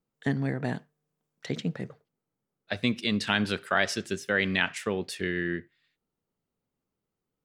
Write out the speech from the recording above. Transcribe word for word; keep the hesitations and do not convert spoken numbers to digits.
and we're about teaching people. I think in times of crisis, it's very natural to